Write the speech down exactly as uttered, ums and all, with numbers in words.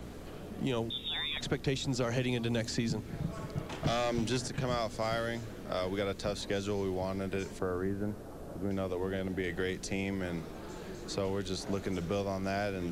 you know, expectations are heading into next season? Um, just to come out firing. Uh, we got a tough schedule. We wanted it for a reason. We know that we're going to be a great team, and so we're just looking to build on that and